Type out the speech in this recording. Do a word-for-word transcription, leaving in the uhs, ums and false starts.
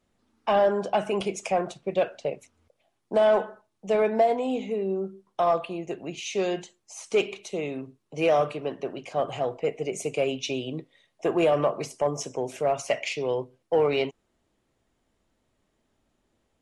and I think it's counterproductive. Now, there are many who argue that we should stick to the argument that we can't help it, that it's a gay gene, that we are not responsible for our sexual orientation.